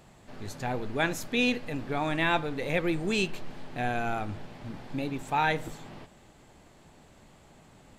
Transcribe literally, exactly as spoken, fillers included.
You start with one speed and growing up every week, uh, maybe five